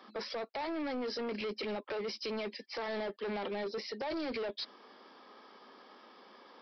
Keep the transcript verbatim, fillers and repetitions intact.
Сатанина незамедлительно провести неофициальное пленарное заседание для